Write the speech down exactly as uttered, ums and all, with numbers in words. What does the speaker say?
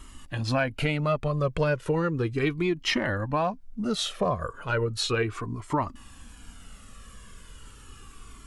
As I came up on the platform, they gave me a chair about this far, I would say, from the front.